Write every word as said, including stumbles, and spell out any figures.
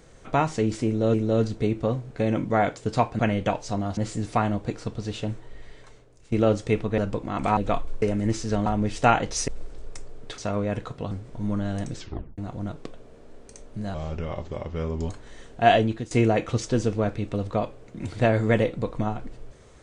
bar, so you see loads, loads of people going up right up to the top, and twenty dots on us. This is the final pixel position. You see loads of people going to the bookmark bar. Got, I mean, this is online. We've started to see. So we had a couple on, on one earlier. Let me bring that one up. No, oh, I don't have that available. Uh, and you could see like clusters of where people have got their Reddit bookmark.